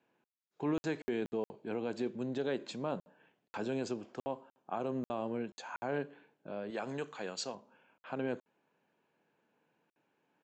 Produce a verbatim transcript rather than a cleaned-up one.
골로새 교회도 여러 가지 문제가 있지만 가정에서부터 아름다움을 잘 양육하여서 하나님의